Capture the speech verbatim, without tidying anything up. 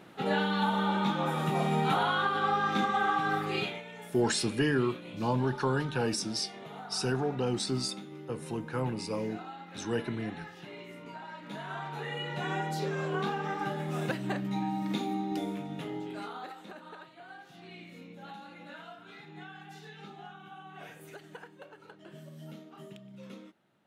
For severe, non-recurring cases, several doses of fluconazole is recommended.